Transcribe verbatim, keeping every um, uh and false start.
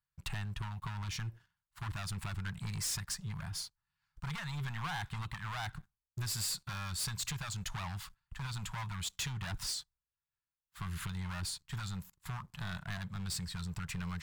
ten total coalition, four thousand five hundred eighty-six U S. But again, even Iraq, you look at Iraq, this is uh, since two thousand twelve. two thousand twelve, there was two deaths for for the U S. two thousand four, uh, I'm missing two thousand thirteen, I'm